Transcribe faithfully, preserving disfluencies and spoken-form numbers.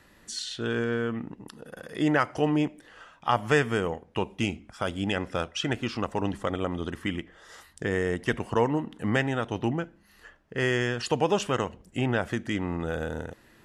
Είναι ακόμη αβέβαιο το τι θα γίνει, αν θα συνεχίσουν να φορούν τη φανέλα με τον τριφύλι ε, και του χρόνου. Μένει να το δούμε. Ε, στο ποδόσφαιρο είναι αυτή την ε,